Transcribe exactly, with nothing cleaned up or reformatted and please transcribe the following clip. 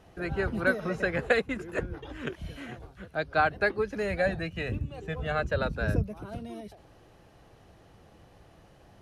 देखिए पूरा खुश है गाइस। काटता कुछ नहीं है गाइस, देखिए सिर्फ यहाँ चलाता है।